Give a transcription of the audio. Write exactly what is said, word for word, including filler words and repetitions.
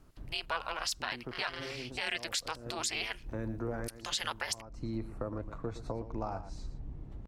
niin paljon alaspäin ja, ja yritykset tottuu siihen tosi nopeasti.